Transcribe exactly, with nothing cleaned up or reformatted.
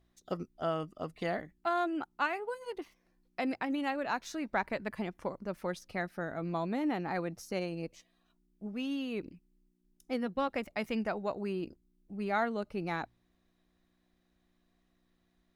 of of, of care? Um, I would, I, I mean, I would actually bracket the kind of for, the forced care for a moment, and I would say we, in the book, I, th- I think that what we we are looking at